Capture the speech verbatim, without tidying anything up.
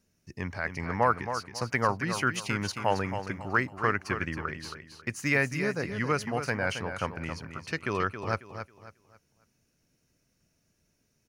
impacting the markets, something our research team is calling the Great Productivity Race. It's the idea that U S multinational companies in particular will have